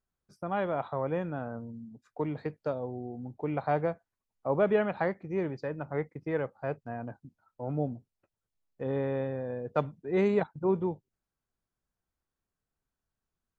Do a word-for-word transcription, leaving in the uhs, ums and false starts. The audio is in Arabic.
الصناعي بقى حوالينا في كل حتة أو من كل حاجة، أو بقى بيعمل حاجات كتير، بيساعدنا في حاجات كتيرة في حياتنا يعني عموما. إيه طب إيه هي حدوده؟